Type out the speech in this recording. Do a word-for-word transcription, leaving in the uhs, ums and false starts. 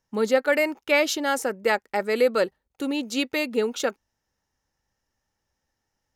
म्हजे कडेन कॅश ना सद्याक एवेलेबल तुमी जी पे घेवंक शक